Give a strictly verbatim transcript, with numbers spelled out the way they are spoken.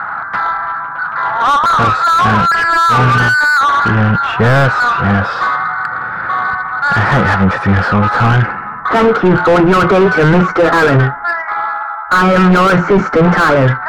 Yes, yes. I hate having to do this all the time. Thank you for your data, Mister Allen. I am your assistant, Tyler.